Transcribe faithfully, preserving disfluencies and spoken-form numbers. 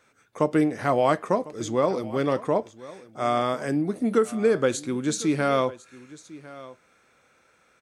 cropping, how I crop as well, and when I crop, uh, and we can go from there. Basically, we'll just see how